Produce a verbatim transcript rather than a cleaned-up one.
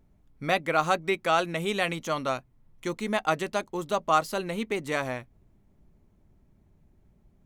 ਮੈਂ ਗ੍ਰਾਹਕ ਦੀ ਕਾਲ ਨਹੀਂ ਲੈਣੀ ਚਾਹੁੰਦਾ ਕਿਉਂਕਿ ਮੈਂ ਅਜੇ ਤੱਕ ਉਸ ਦਾ ਪਾਰਸਲ ਨਹੀਂ ਭੇਜਿਆ ਹੈ।